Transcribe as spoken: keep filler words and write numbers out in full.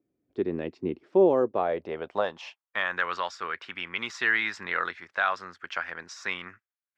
did in nineteen eighty-four by David Lynch. And there was also a T V miniseries in the early two thousands, which I haven't seen.